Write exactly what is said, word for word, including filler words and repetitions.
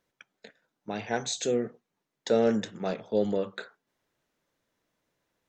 My hamster turned my homework